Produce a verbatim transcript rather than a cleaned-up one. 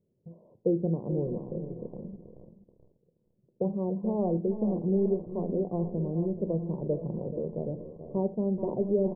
بیت معمور معرفی شدن. به هر حال بیت معمور یک خانه آسمانیه که با کعبه تناظر داره، هرچند بعضی از